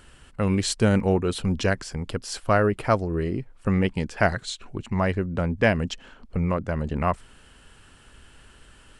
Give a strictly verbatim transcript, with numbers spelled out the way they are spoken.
Only stern orders from Jackson kept his fiery cavalry from making attacks which might have done damage, but not damage enough.